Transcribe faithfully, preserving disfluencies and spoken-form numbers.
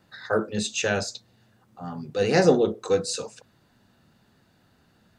heart in his chest. Um, but he hasn't looked good so far.